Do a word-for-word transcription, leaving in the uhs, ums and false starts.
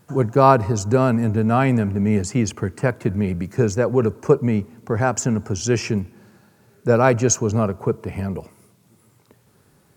What God has done in denying them to me is He's protected me, because that would have put me perhaps in a position that I just was not equipped to handle.